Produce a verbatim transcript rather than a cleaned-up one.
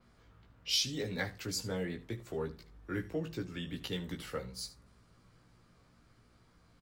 She and actress Mary Pickford reportedly became good friends.